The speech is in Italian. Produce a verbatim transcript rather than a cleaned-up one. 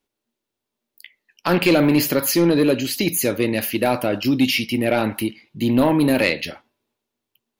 Anche l'amministrazione della giustizia venne affidata a giudici itineranti di nomina regia.